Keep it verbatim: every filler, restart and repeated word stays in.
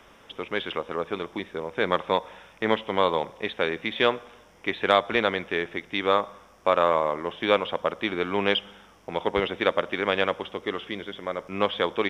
estos meses, la celebración del juicio del once de marzo, hemos tomado esta decisión que será plenamente efectiva para los ciudadanos a partir del lunes, o mejor podemos decir a partir de mañana, puesto que los fines de semana no se autorizan